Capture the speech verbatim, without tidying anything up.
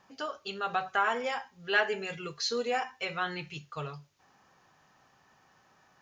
In ma battaglia Vladimir Luxuria e Vanni Piccolo.